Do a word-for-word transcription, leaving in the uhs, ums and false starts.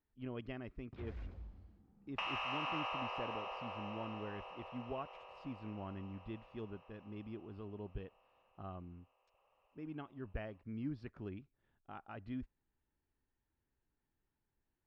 you know, again, I think if if, if one thing's to be said about season one, where if, if you watched season one and you did feel that, that maybe it was a little bit, um, maybe not your bag musically, uh, I do